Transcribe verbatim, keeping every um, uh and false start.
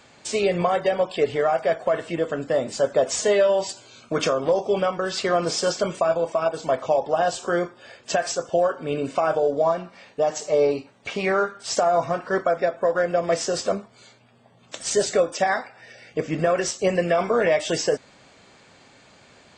See, in my demo kit here, I've got quite a few different things. I've got sales, which are local numbers here on the system. five oh five is my call blast group. Tech support, meaning five oh one. That's a peer-style hunt group I've got programmed on my system. Cisco T A C, if you notice in the number, it actually says